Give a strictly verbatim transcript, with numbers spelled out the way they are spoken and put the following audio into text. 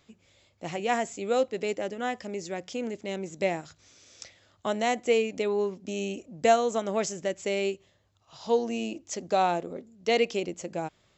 V'haya hasirot bebeit Adonai kamizrakim lifnei hamizbeach. On that day, there will be bells on the horses that say, holy to God, or dedicated to God.